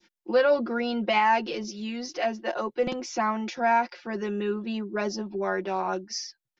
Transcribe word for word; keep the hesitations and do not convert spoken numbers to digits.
"Little Green Bag" is used as the opening soundtrack for the movie "Reservoir Dogs".